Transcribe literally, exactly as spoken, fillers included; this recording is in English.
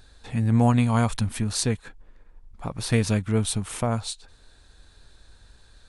In the morning I often feel sick. Papa says I grow so fast.